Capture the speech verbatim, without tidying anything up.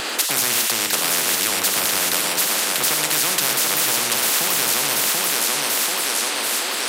Gesundheitsreform noch vor der Sommer, vor der Sommer, vor der Sommer, vor der